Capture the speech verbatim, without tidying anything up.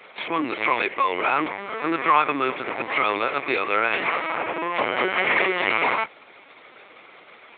swung the trolley pole round, and the driver moved to the controller at the other end.